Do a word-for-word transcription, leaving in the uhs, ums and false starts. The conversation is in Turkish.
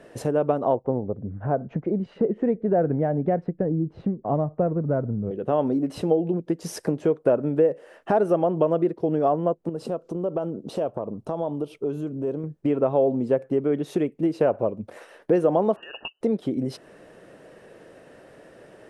Mesela ben alttan alırdım. Her, çünkü ilişki, sürekli derdim yani gerçekten iletişim anahtardır derdim böyle, tamam mı? İletişim olduğu müddetçe sıkıntı yok derdim ve her zaman bana bir konuyu anlattığında şey yaptığında ben şey yapardım. Tamamdır, özür dilerim, bir daha olmayacak diye böyle sürekli şey yapardım. Ve zamanla fark ettim ki ilişki